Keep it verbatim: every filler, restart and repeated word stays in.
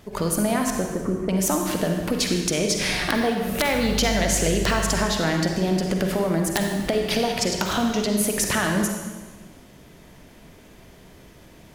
And they asked us if we'd sing a song for them, which we did, and they very generously passed a hat around at the end of the performance, and they collected one hundred and six pounds